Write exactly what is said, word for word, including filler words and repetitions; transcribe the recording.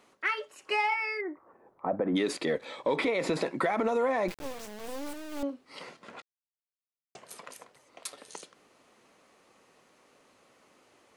I'm scared. I bet he is scared. Okay, assistant, grab another egg.